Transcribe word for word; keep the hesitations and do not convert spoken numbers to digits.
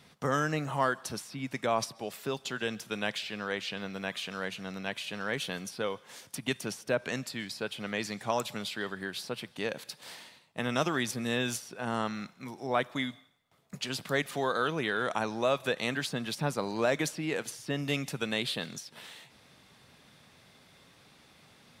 burning heart to see the gospel filtered into the next generation and the next generation and the next generation. So to get to step into such an amazing college ministry over here is such a gift. And another reason is, um, like we just prayed for earlier, I love that Anderson just has a legacy of sending to the nations.